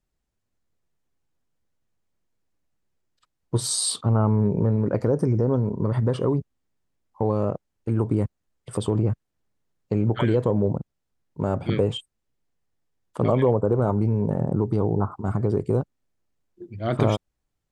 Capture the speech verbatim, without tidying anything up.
بص انا من من الاكلات اللي دايما ما بحبهاش قوي هو اللوبيا، الفاصوليا، حلو. البقوليات عموما ما مم. بحبهاش. فالنهارده تمام. هما تقريبا عاملين آه، لوبيا ولحمه حاجه زي كده. يعني انت مش